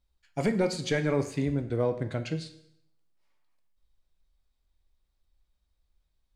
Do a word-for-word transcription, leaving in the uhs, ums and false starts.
I think that's a general theme in developing countries.